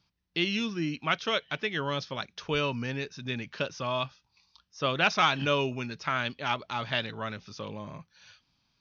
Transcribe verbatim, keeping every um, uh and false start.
it usually my truck. I think it runs for like twelve minutes and then it cuts off. So that's how I know when the time I've, I've had it running for so long.